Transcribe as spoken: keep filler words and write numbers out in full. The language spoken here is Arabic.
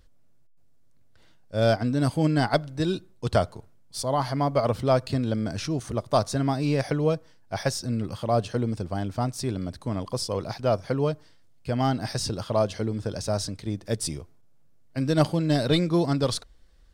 آه عندنا اخونا عبد الاوتاكو، صراحه ما بعرف لكن لما اشوف لقطات سينمائيه حلوه احس انه الاخراج حلو مثل فاينل فانتسي، لما تكون القصه والاحداث حلوه كمان احس الاخراج حلو مثل اساسن كريد اتسيو. عندنا اخونا رينجو اندرسكور